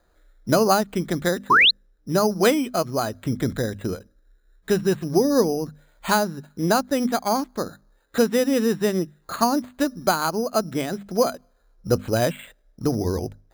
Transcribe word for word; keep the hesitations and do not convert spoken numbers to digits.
No life can compare to it. No way of life can compare to it. Because this world has nothing to offer. Because it is in constant battle against what? The flesh, the world,